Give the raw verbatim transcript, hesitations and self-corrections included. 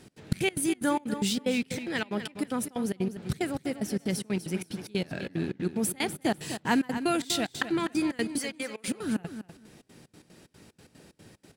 président de J A Ukraine. Alors, dans quelques instants, vous allez nous présenter l'association et nous expliquer euh, le, le concept. À ma gauche, Amandine Duzelier, bonjour.